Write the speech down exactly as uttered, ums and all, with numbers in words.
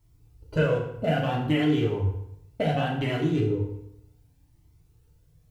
To Evangelio, Evangelio.